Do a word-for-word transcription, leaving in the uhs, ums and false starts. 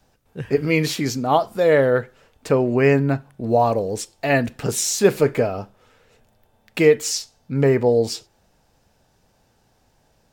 It means she's not there to win Waddles, and Pacifica gets Mabel's